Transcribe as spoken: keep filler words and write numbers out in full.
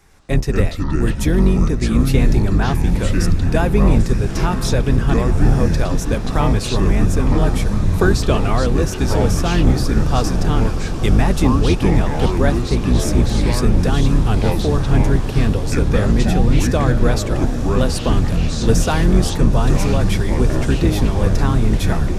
And today, and today we're journeying to the enchanting Amalfi Coast, diving into the top seven honeymoon hotels that promise romance and luxury. First on our list is Lassarius in Positano. Imagine waking up to breathtaking sea views and dining under four hundred candles at their Michelin-starred restaurant, La Sponda. Lassarius combines luxury with traditional Italian charm,